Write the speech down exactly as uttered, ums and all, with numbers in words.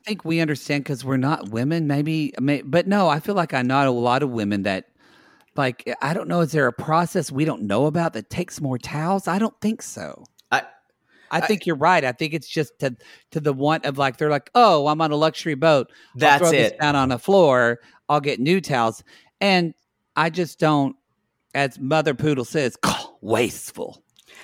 think we understand because we're not women, maybe, may, but no, I feel like I know a lot of women that, like, I don't know, is there a process we don't know about that takes more towels? I don't think so. I I think I, you're right. I think it's just to to the want of, like, they're like, oh, I'm on a luxury boat. That's I'll throw it. This down on the floor. I'll get new towels. And I just don't, as Mother Poodle says, wasteful.